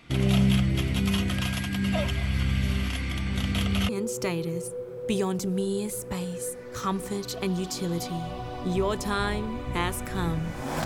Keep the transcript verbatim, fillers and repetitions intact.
And status, beyond mere space, comfort and utility, your time has come.